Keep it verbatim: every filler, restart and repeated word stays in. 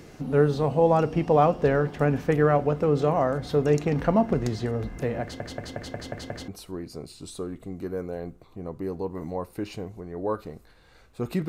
There's a whole lot of people out there trying to figure out what those are so they can come up with these zero day X, X, X, X, X, X, X. It's reasons, just so you can get in there and, you know, be a little bit more efficient when you're working. So keep